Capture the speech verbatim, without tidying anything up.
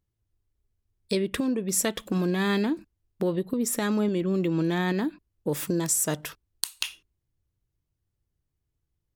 Ebitundu bisatu ku munaana bw'obikubisaamu emirundi munaana ofuna ssatu.